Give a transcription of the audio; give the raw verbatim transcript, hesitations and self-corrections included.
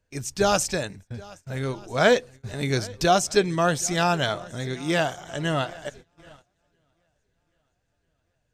it's Dustin. And I go, what? And he goes, Dustin Marciano. And I go, yeah, I know. I,